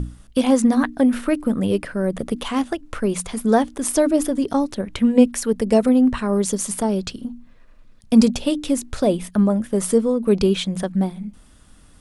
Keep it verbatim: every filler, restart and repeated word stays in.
It has not unfrequently occurred that the Catholic priest has left the service of the altar to mix with the governing powers of society, and to take his place amongst the civil gradations of men.